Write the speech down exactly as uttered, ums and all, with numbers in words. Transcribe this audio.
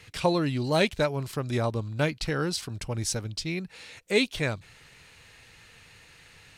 Color You Like, that one from the album Night Terrors from twenty seventeen. A-Chem.